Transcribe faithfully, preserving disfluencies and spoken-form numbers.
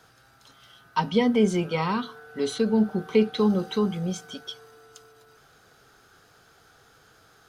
À bien des égards, le second couplet tourne autour du mystique.